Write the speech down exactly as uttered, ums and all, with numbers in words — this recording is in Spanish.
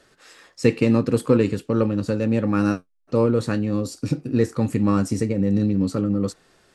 Sé que en otros colegios, por lo menos el de mi hermana, todos los años les confirmaban si seguían en el mismo salón o los...